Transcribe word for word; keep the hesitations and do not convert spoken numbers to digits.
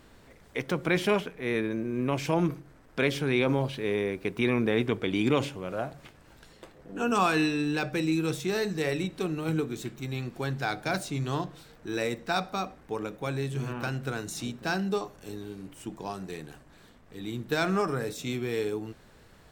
Estos presos eh, no son presos, digamos, eh, que tienen un delito peligroso, ¿verdad? No, no, el, la peligrosidad del delito no es lo que se tiene en cuenta acá, sino la etapa por la cual ellos ah. están transitando en su condena. El interno recibe un